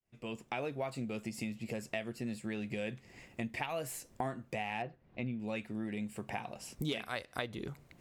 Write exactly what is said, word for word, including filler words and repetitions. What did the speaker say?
both. I like watching both these teams because Everton is really good and Palace aren't bad, and you like rooting for Palace. Yeah, I, I do.